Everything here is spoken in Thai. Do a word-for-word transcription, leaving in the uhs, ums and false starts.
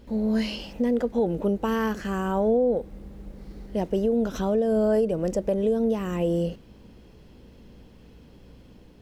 โอ้ยนั่นก็ผมคุณป้าเขาอย่าไปยุ่งกับเขาเลยเดี๋ยวมันจะเป็นเรื่องใหญ่